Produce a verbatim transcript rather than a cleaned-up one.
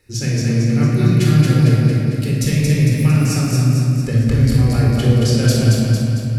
The same thing, and I'm really trying to like continue to find something that brings my life joy. That's what